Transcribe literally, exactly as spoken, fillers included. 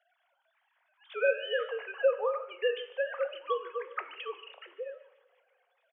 Cela vient de savoir qu'ils habitent très rapidement devant une commission judiciaire.